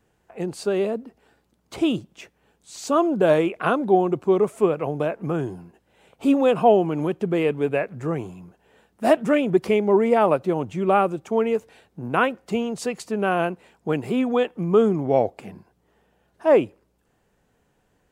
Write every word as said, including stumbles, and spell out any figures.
and said, "Teach, someday I'm going to put a foot on that moon." He went home and went to bed with that dream. That dream became a reality on July the twentieth, nineteen sixty-nine, when he went moonwalking. Hey,